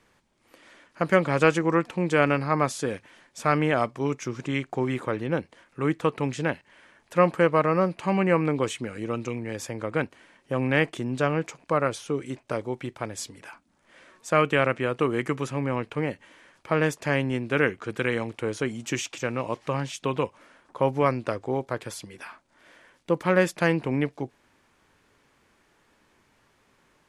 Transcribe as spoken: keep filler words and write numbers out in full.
한편 가자지구를 통제하는 하마스의 사미 아부 주리 고위 관리는 로이터 통신에 트럼프의 발언은 터무니없는 것이며 이런 종류의 생각은 영내 긴장을 촉발할 수 있다고 비판했습니다. 사우디아라비아도 외교부 성명을 통해 팔레스타인인들을 그들의 영토에서 이주시키려는 어떠한 시도도 거부한다고 밝혔습니다. 또 팔레스타인 독립국